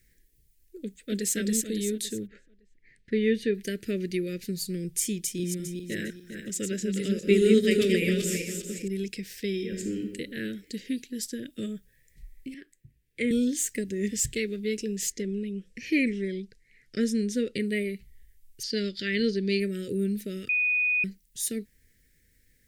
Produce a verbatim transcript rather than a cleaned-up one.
Og det samme på YouTube. På YouTube, der popper de jo op som sådan nogle ti timer. Ja, ja. Og så er der sådan nogle billedreklamer og sådan en lille café og sådan. Det er det hyggeligste, og jeg elsker det. Det skaber virkelig en stemning. Helt vildt. Og sådan så en dag, så regnede det mega meget udenfor. Så